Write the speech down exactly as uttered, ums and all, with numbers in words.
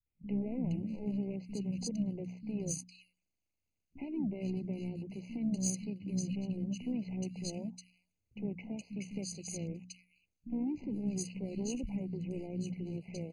The woman was arrested and put in a Bastille. Having barely been able to send a message in German to his hotel to a trusty secretary, who instantly destroyed all the papers relating to the affair.